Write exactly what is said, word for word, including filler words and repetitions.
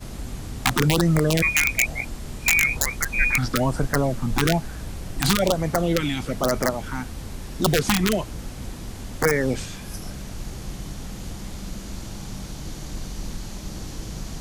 aprender inglés, estamos cerca de la frontera, es una herramienta muy valiosa para trabajar. Y pues sí, no, pues